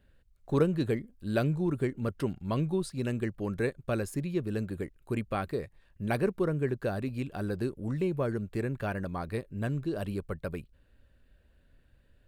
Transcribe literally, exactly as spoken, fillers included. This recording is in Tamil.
குரங்குகள், லங்கூர்கள் மற்றும் மங்கூஸ் இனங்கள் போன்ற பல சிறிய விலங்குகள் குறிப்பாக நகர்ப்புறங்களுக்கு அருகில் அல்லது உள்ளே வாழும் திறன் காரணமாக நன்கு அறியப்பட்டவை.